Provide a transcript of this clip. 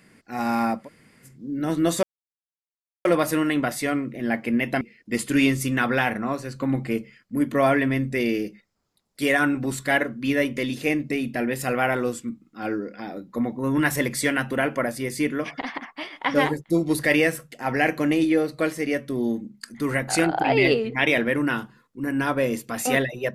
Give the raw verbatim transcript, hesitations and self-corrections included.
Ah, no, no solo va a ser una invasión en la que neta destruyen sin hablar, ¿no? O sea, es como que muy probablemente quieran buscar vida inteligente y tal vez salvar a los, al- a- como con una selección natural, por así decirlo. Ajá. Entonces, ¿tú buscarías hablar con ellos? ¿Cuál sería tu, tu reacción primera, Ay, primaria al ver una, una nave espacial ahí